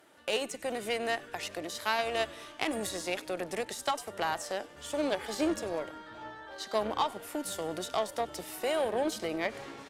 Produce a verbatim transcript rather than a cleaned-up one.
eten kunnen vinden, waar ze kunnen schuilen en hoe ze zich door de drukke stad verplaatsen zonder gezien te worden. Ze komen af op voedsel, dus als dat te veel rondslingert,